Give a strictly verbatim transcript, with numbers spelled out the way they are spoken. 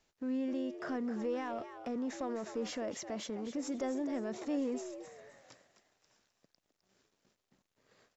really convey out any form of facial expression because it doesn't have a face.